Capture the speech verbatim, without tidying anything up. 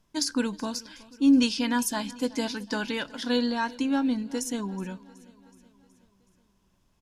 Varios grupos indígenas a este territorio relativamente seguro.